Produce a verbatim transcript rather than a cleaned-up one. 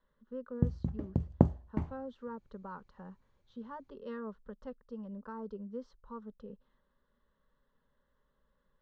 vigorous youth, her furs wrapped about her. She had the air of protecting and guiding this poverty